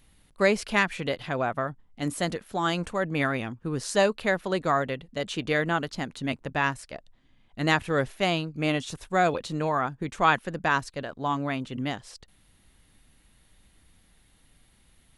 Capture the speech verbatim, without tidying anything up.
Grace captured it, however, and sent it flying toward Miriam, who was so carefully guarded that she dared not attempt to make the basket, and after a feint managed to throw it to Nora, who tried for the basket at long range and missed.